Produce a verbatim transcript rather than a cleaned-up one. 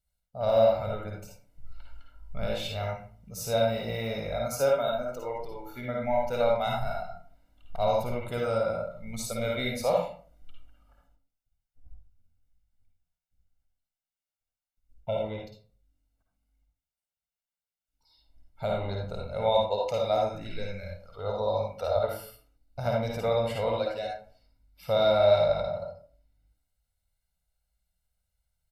اه حلو جدا. ماشي يا عم، بس يعني ايه، انا سامع ان انت برضه في مجموعة بتلعب معاها على طول كده، مستمرين صح؟ حلو جدا. حلو جدا، اوعى تبطل العادة دي لان الرياضة انت عارف اهمية الرياضة، مش هقول لك يعني. ف